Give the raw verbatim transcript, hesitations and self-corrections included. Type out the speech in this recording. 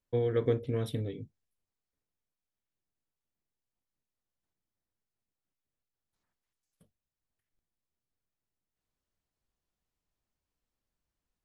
o lo continúo haciendo yo?